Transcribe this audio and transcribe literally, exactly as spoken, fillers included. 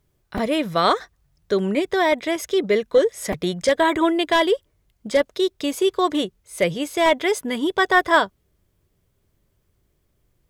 अरे वाह, तुमने तो एड्रेस की बिलकुल सटीक जगह ढूँढ निकाली, जबकि किसी को भी सही से एड्रेस नहीं पता था।